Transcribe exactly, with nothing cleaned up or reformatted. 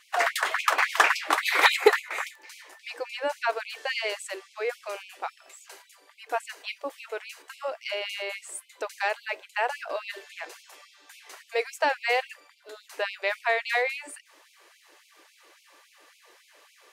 Mi comida favorita es el pollo con papas. Mi pasatiempo favorito es tocar la guitarra o el piano. Me gusta ver The Vampire Diaries